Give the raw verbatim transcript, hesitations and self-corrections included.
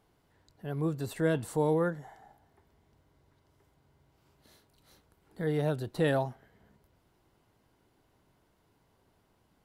And I move the thread forward. There you have the tail.